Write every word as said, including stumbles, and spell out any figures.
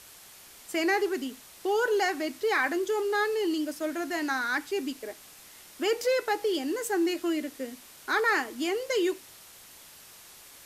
சேனாதிபதி, போர்ல வெற்றி அடைஞ்சோம்னான்னு நீங்க சொல்றத நான் ஆட்சேபிக்கிறேன். வெற்றியை பத்தி என்ன சந்தேகம் இருக்கு? ஆனா எந்த யுக்